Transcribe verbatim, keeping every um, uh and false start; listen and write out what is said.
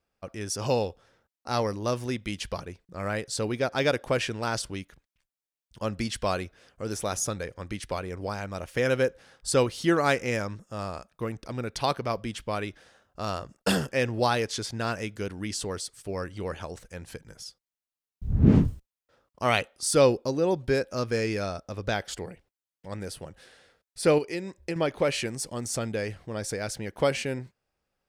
is, oh, our lovely Beachbody. All right. So we got I got a question last week on Beachbody, or this last Sunday on Beachbody, and why I'm not a fan of it. So here I am uh, going. I'm going to talk about Beachbody um, and why it's just not a good resource for your health and fitness. All right. So a little bit of a uh, of a backstory on this one. So in in my questions on Sunday, when I say ask me a question,